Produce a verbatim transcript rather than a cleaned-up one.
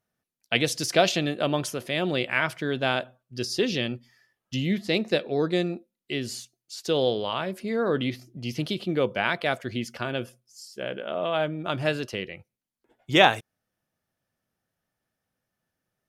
I guess, discussion amongst the family after that decision. Do you think that Oregon is still alive here, or do you do you think he can go back after he's kind of said, "Oh, I'm I'm hesitating"? Yeah.